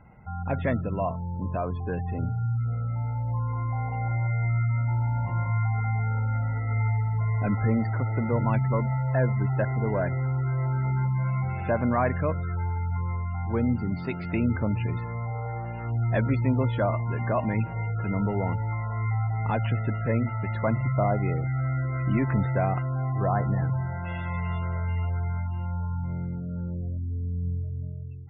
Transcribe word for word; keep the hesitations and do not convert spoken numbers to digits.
I've changed a lot since I was thirteen. And Ping's custom built my clubs every step of the way. Seven Ryder Cups, wins in sixteen countries. Every single shot that got me to number one. I've trusted Ping for twenty-five years. You can start right now.